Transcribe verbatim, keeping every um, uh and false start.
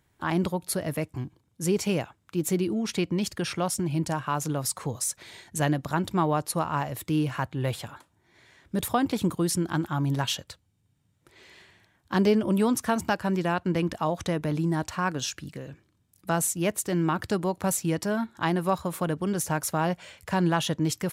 Eindruck zu erwecken. Seht her, die C D U steht nicht geschlossen hinter Haseloffs Kurs. Seine Brandmauer zur AfD hat Löcher. Mit freundlichen Grüßen an Armin Laschet. An den Unionskanzlerkandidaten denkt auch der Berliner Tagesspiegel. Was jetzt in Magdeburg passierte, eine Woche vor der Bundestagswahl, kann Laschet nicht gefallen.